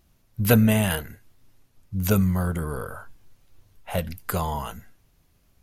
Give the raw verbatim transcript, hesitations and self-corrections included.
The man, the murderer, had gone.